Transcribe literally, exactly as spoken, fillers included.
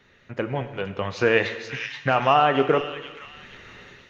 ante el mundo. Entonces, nada más yo creo